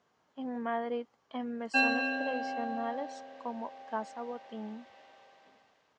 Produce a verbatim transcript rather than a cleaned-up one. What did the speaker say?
En Madrid en mesones tradicionales como Casa Botín.